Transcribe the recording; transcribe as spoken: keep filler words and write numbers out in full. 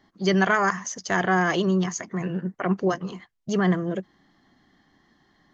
general lah secara ininya segmen perempuannya. Gimana menurut?